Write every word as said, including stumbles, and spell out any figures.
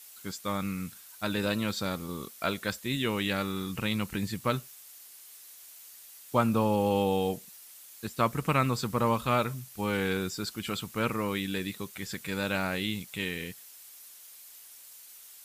que están aledaños al, al castillo y al reino principal. Cuando estaba preparándose para bajar, pues escuchó a su perro y le dijo que se quedara ahí, que